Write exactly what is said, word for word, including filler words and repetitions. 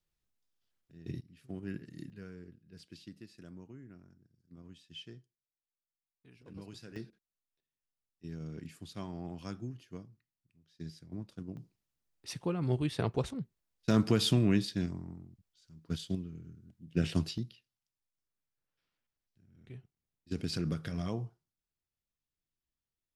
Et ils font et la, la spécialité, c'est la morue, là, la morue séchée, Et je vois la pas ce morue que c'est. salée. Et euh, ils font ça en ragoût, tu vois. Donc c'est c'est vraiment très bon. C'est quoi la morue? C'est un poisson? C'est un poisson, oui, c'est un, c'est un poisson de, de l'Atlantique. Ok. Ils appellent ça le bacalao.